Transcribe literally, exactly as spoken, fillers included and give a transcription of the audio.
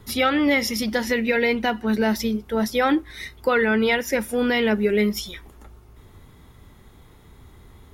La revolución necesita ser violenta pues la situación colonial se funda en la violencia.